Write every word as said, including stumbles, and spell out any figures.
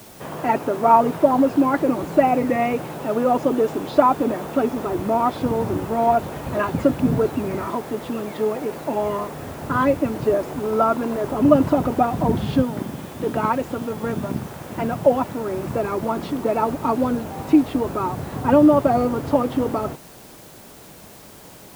at the Raleigh Farmers Market on Saturday, and we also did some shopping at places like Marshall's and Ross, and I took you with me, and I hope that you enjoy it all. I am just loving this. I'm going to talk about Oshun, the goddess of the river, and the offerings that I want you that I, I want to teach you about. I don't know if I ever taught you about